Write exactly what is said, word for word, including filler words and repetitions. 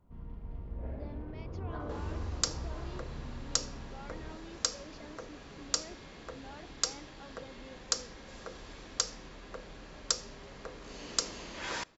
The metro large totally Barnsley station sits near the north end of the district.